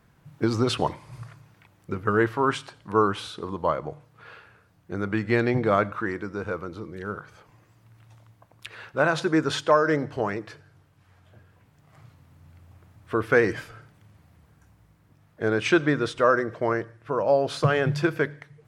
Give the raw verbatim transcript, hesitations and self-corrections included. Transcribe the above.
is this one, the very first verse of the Bible. In the beginning, God created the heavens and the earth. That has to be the starting point for faith. And it should be the starting point for all scientific